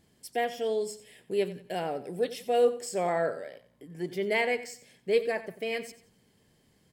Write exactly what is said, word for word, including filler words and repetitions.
specials. We have uh, rich folks are the genetics. They've got the fancy